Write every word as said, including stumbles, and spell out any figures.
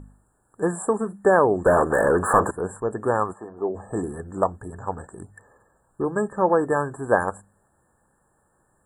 There's a sort of dell down there in front of us where the ground seems all hilly and lumpy and hummocky. We'll make our way down into that.